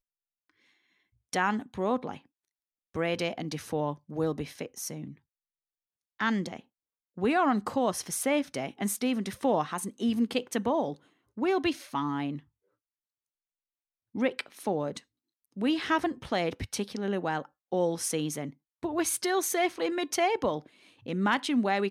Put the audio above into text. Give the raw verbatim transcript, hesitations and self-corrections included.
Dan Broadley, Brady and Defoe will be fit soon. Andy, we are on course for safety and Stephen Defoe hasn't even kicked a ball. We'll be fine. Rick Ford, we haven't played particularly well all season, but we're still safely in mid-table. Imagine where we